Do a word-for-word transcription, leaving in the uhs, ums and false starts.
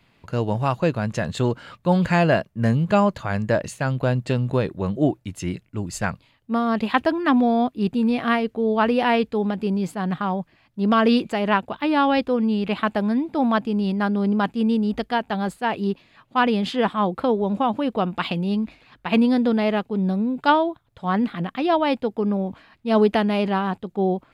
科文化会馆展出公开了能高团的相关珍贵文物以及录像。嘛，伫遐等那么一定的爱过瓦里爱多马丁尼三号，你马里在拉过哎呀外多尼伫遐等多马丁尼那努尼马丁尼尼德个当个赛伊花莲市好客文化会馆百年百年人都来拉过能高团喊哎呀外多过努，要为单来拉多过